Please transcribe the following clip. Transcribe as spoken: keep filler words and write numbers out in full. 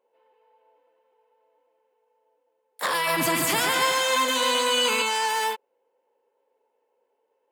I am titanium.